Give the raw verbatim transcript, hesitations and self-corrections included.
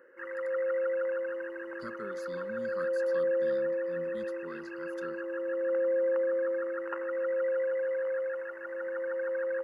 Pepper's Lonely Hearts Club Band and the Beach Boys after